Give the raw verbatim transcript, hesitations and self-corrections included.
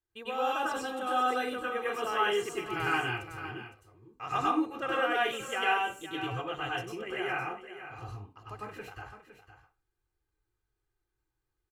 निवाससञ्चालयितव्यवसायस्य अहम् उत्तरदायी स्यात् इति भवतः चिन्तया अहम् अपकृष्टः।